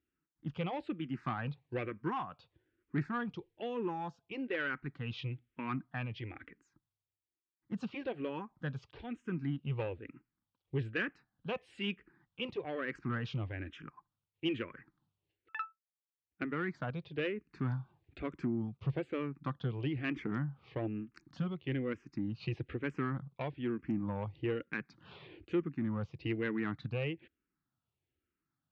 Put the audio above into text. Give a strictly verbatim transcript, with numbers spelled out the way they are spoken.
It can also be defined rather broad, referring to all laws in their application on energy markets. It's a field of law that is constantly evolving. With that, let's seek into our exploration of energy law. Enjoy. I'm very excited today to talk to Professor Doctor Lee Hancher from Tilburg University. She's a professor of European law here at Tilburg University, where we are today.